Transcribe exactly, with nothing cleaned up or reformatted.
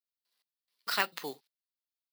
Crapaud.